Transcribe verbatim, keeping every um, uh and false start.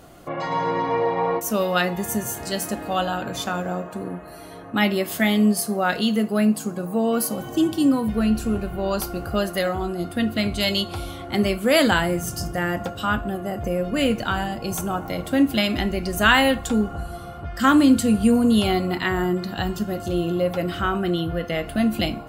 So I, this is just a call out, a shout out to my dear friends who are either going through divorce or thinking of going through a divorce because they're on their twin flame journey and they've realized that the partner that they're with uh, is not their twin flame, and they desire to come into union and ultimately live in harmony with their twin flame.